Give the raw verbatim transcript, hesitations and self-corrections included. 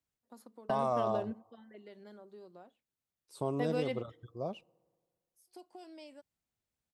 Pasaportlarını, Aa, paralarını falan ellerinden alıyorlar. sonra Ve nereye böyle bırakıyorlar? Stockholm meydanı